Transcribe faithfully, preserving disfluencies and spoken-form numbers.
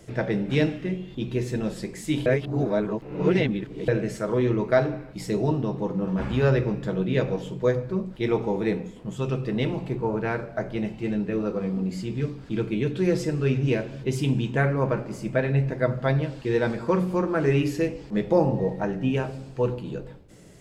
está pendiente y que se nos exige el desarrollo local y segundo, por normativa de Contraloría, por supuesto, que lo cobremos. Nosotros tenemos que cobrar a quienes tienen deuda con el municipio y lo que yo estoy haciendo hoy día es invitarlos a participar en esta campaña que de la mejor forma le dice: me pongo al día por Quillota.